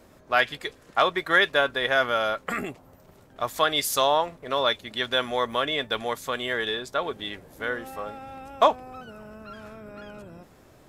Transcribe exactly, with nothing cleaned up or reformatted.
Like you could, I would be great that they have a a funny song. You know, like you give them more money, and the more funnier it is. That would be very fun. Oh.